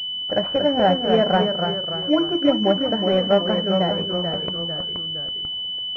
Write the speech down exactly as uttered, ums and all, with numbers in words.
trajeron a la Tierra múltiples muestras de rocas lunares.